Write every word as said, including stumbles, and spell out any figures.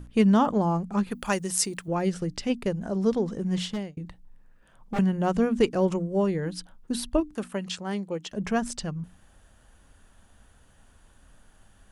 He had not long occupied the seat wisely taken a little in the shade, when another of the elder warriors, who spoke the French language, addressed him.